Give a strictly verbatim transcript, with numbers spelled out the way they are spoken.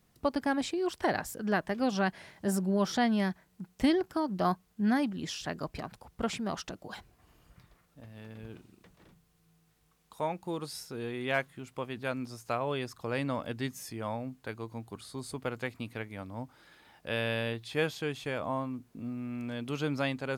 Spotykamy się już teraz, dlatego że zgłoszenia tylko do najbliższego piątku. Prosimy o szczegóły. Konkurs, jak już powiedziane zostało, jest kolejną edycją tego konkursu Super Technik Regionu. Cieszy się on dużym zainteresowaniem